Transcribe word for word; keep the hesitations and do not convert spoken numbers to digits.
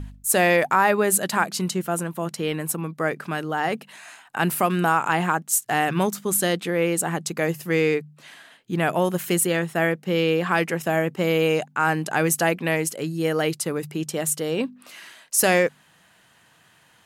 So I was attacked in two thousand fourteen and someone broke my leg. And from that, I had uh, multiple surgeries. I had to go through, you know, all the physiotherapy, hydrotherapy, and I was diagnosed a year later with P T S D. So